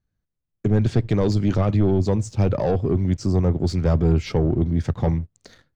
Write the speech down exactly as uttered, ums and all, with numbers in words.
im Endeffekt genauso wie Radio sonst halt auch irgendwie zu so einer großen Werbeshow irgendwie verkommen.